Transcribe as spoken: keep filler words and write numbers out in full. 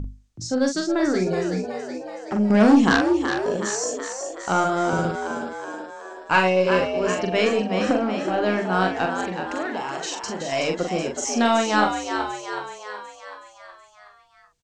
So this is my reading. I'm really happy with this. Uh, I was debating whether or not I was gonna DoorDash today because it's snowing out.